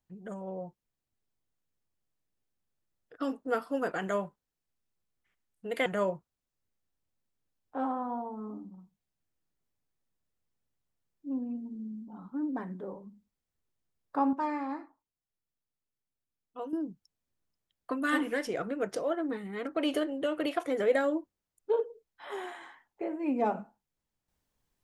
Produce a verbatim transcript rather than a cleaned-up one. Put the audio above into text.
Bản đồ. Không, mà không phải bản đồ. Nó cả đồ. Ờ, ừm, nhỏ hơn bản đồ. Compa á? Không. Con ba thì nó chỉ ở biết một chỗ thôi mà. Nó có đi, nó có đi khắp thế giới đâu. Cái gì nhở?